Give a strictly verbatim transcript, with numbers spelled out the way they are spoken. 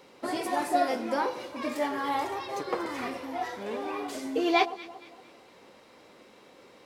là-dedans. Et là